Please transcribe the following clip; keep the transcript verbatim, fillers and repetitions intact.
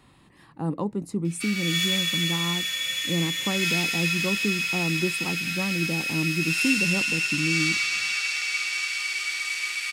um, open to receiving and hearing from God. And I pray that as you go through um, this life journey, that um, you receive the help that you need.